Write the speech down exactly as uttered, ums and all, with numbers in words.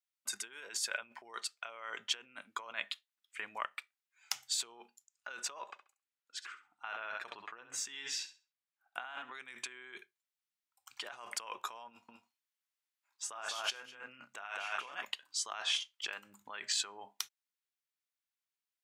to do is to import our Gingonic framework. So at the top, let's add a couple of parentheses, and we're going to do github.com slash gin dash gonic slash gin, like so.